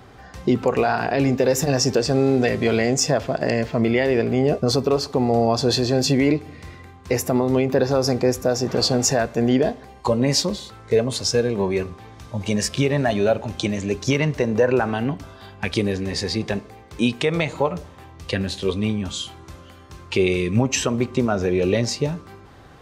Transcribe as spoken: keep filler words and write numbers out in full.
y por la, el interés en la situación de violencia fa, eh, familiar y del niño, nosotros como asociación civil estamos muy interesados en que esta situación sea atendida. Con esos queremos hacer el gobierno, con quienes quieren ayudar, con quienes le quieren tender la mano a quienes necesitan. Y qué mejor que a nuestros niños, que muchos son víctimas de violencia